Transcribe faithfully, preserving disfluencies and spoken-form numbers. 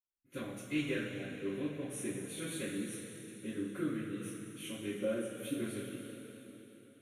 Il tente également de repenser le socialisme et le communisme sur des bases philosophiques.